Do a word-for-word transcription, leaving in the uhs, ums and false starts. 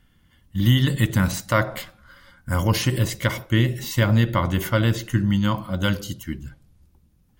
L'île est un stack, un rocher escarpé cerné par des falaises culminant à d'altitude.